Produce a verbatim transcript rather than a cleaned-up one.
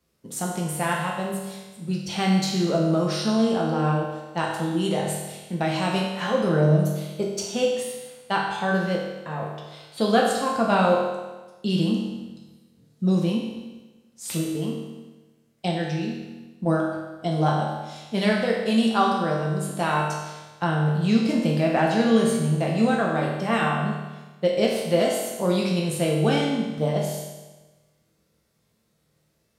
something sad happens, we tend to emotionally allow that to lead us. And by having algorithms, it takes that part of it out. So let's talk about eating, moving, sleeping, energy, work, and love. And are there any algorithms that um, you can think of as you're listening that you want to write down, that if this, or you can even say when this